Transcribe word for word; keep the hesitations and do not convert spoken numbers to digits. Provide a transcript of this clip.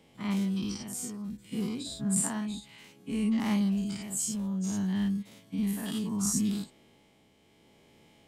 eine Meditation fähig sein, irgendeine Meditation, sondern wir versuchen